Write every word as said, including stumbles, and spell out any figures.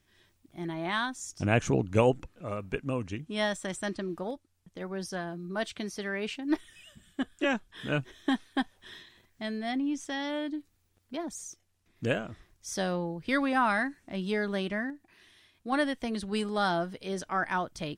And I asked... An actual gulp uh, Bitmoji. Yes, I sent him gulp. There was uh, much consideration. yeah, yeah. And then he said yes. Yeah. So here we are, a year later. One of the things we love is our outtake.